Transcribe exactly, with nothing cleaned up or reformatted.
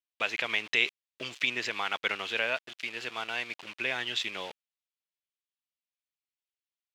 básicamente un fin de semana, pero no será el fin de semana de mi cumpleaños, sino